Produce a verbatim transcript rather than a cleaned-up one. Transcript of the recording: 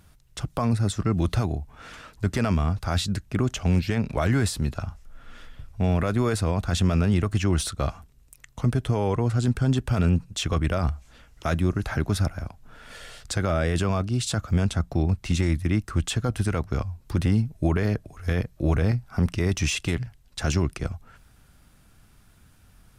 첫방사수를 못하고 늦게나마 다시 듣기로 정주행 완료했습니다. 어, 라디오에서 다시 만나니 이렇게 좋을 수가. 컴퓨터로 사진 편집하는 직업이라 라디오를 달고 살아요. 제가 애정하기 시작하면 자꾸 디제이들이 교체가 되더라고요. 부디 오래 오래 오래 함께해 주시길. 자주 올게요.